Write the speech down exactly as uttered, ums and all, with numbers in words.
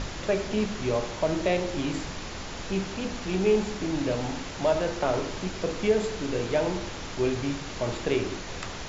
attractive your content is, if it remains in the mother tongue, it appears to the young will be constrained.